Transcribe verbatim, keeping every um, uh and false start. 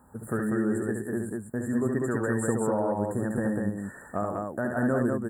for you is, is, is, as you look at your race overall, the campaign, uh, I, I know that